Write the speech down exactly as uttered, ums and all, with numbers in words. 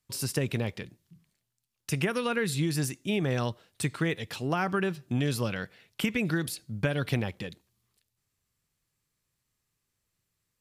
to stay connected. Together Letters uses email to create a collaborative newsletter, keeping groups better connected.